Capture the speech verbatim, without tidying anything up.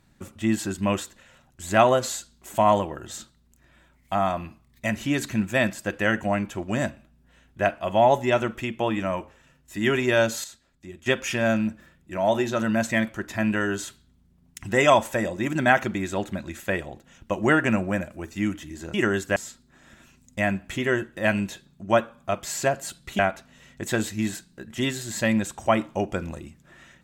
Jesus' most zealous followers, um, and he is convinced that they're going to win. That of all the other people, you know, Theudius, the Egyptian, you know, all these other messianic pretenders, they all failed. Even the Maccabees ultimately failed. But we're going to win it with you, Jesus. Peter is that. And Peter, and what upsets Peter, it says he's Jesus is saying this quite openly.